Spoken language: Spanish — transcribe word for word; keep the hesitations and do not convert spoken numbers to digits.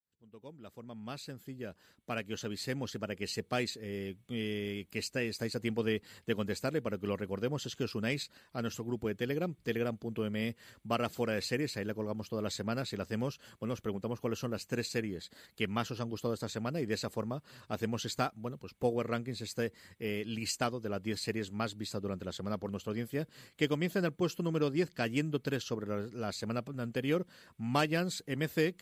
La forma más sencilla para que os avisemos y para que sepáis eh, eh, que estáis, estáis a tiempo de, de contestarle, para que lo recordemos, es que os unáis a nuestro grupo de Telegram, telegram.me barra fuera de series. Ahí la colgamos todas las semanas y la hacemos, bueno, os preguntamos cuáles son las tres series que más os han gustado esta semana y de esa forma hacemos esta, bueno, pues Power Rankings, este eh, listado de las diez series más vistas durante la semana por nuestra audiencia, que comienza en el puesto número diez, cayendo tres sobre la, la semana anterior, Mayans M C,